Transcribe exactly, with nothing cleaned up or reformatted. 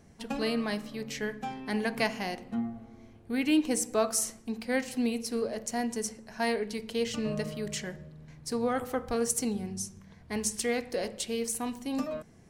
to plan my future and look ahead. Reading his books encouraged me to attend higher education in the future, to work for Palestinians, and strive to achieve something